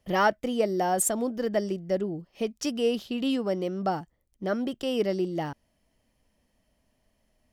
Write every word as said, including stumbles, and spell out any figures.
ರಾತ್ರಿಯೆಲ್ಲಾ ಸಮುದ್ರದಲ್ಲಿದ್ದರೂ ಹೆಚ್ಚಿಗೇ ಹಿಡಿಯುವನೆಂಬ ನಂಬಿಕೆಯಿರಲಿಲ್ಲ